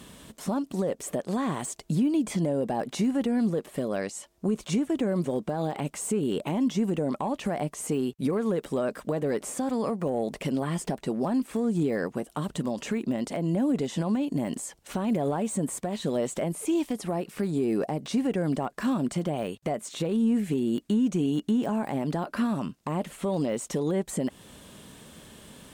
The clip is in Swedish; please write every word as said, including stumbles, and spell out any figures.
Plump lips that last, you need to know about Juvederm lip fillers. With Juvederm Volbella X C and Juvederm Ultra X C, your lip look, whether it's subtle or bold, can last up to one full year with optimal treatment and no additional maintenance. Find a licensed specialist and see if it's right for you at juvederm dot com today. That's J U V E D E R M dot com. Add fullness to lips and